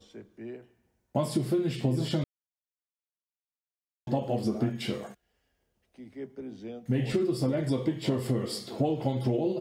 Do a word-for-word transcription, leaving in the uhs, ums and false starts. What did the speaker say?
Once you finish, position top of the picture. Make sure to select the picture first. Hold Control